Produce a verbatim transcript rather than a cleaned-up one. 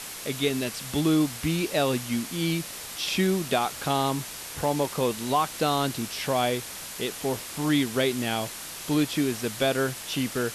Again, that's Blue, B L U E, chew dot com. Promo code LOCKEDON to try it for free right now. Blue Chew is the better, cheaper,